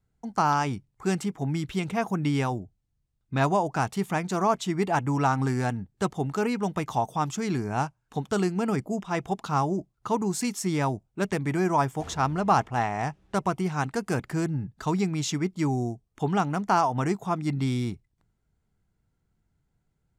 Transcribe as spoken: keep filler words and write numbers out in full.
ต้องตายเพื่อนที่ผมมีเพียงแค่คนเดียวแม้ว่าโอกาสที่แฟรงค์จะรอดชีวิตอาจดูลางเลือนแต่ผมก็รีบลงไปขอความช่วยเหลือผมตะลึงเมื่อหน่วยกู้ภัยพบเขาเขาดูซีดเซียวและเต็มไปด้วยรอยฟกช้ำและบาดแผลแต่ปาฏิหาริย์ก็เกิดขึ้นเขายังมีชีวิตอยู่ผมหลั่งน้ำตาออกมาด้วยความยินดี